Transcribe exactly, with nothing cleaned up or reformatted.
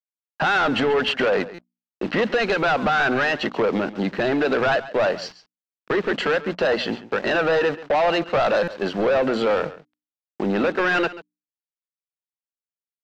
Hi, I'm George Strait. If you're thinking about buying ranch equipment, you came to the right place. Priefert's reputation for innovative, quality products is well deserved. When you look around the